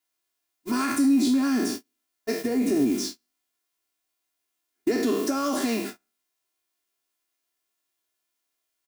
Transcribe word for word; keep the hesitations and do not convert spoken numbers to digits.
Maakte niets meer uit. Het deed er niets. Je hebt totaal geen